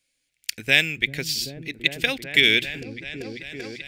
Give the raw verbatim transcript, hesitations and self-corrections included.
Then, because it, it felt good,